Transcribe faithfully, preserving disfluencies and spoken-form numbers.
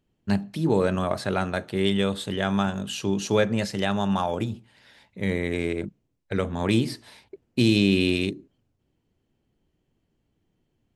nativo de Nueva Zelanda, que ellos se llaman, su, su etnia se llama maorí, eh, los maorís. Y